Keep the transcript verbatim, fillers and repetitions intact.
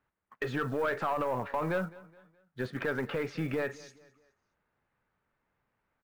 is your boy Talanoa Hufanga, just because in case he gets